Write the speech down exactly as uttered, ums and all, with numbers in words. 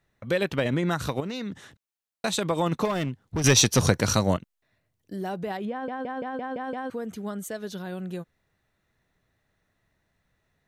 מקבלת בימים האחרונים, סשה ברון כהן הוא זה שצוחק אחרון. לבעיה עשרים ואחת סאביג' רעיון גאו.